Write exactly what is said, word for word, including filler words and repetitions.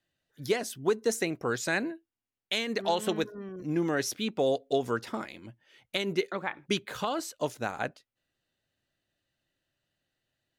Yes, with the same person and mm. also with numerous people over time. And okay. because of that,